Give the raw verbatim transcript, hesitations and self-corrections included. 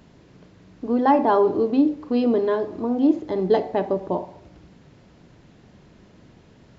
Gulai Daun Ubi Kuih Manggis and Black Pepper Pork